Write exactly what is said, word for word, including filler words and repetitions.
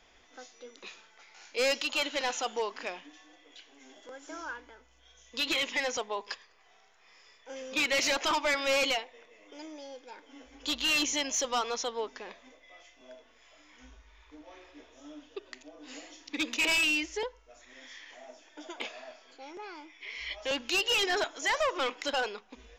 E o que que ele fez na sua boca? Nada. O que que ele fez na sua boca? Hum. Que deixou tão vermelha? Vermelha. O que que é isso na sua, na sua boca? O que é isso? Sei lá. O que que é na sua... Você tá perguntando?